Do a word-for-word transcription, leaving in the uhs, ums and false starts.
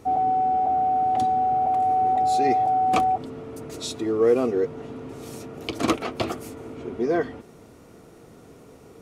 See, steer right under it. Should be there.